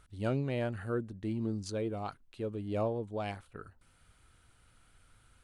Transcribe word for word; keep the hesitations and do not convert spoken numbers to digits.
The young man heard the demon Zadok give a yell of laughter.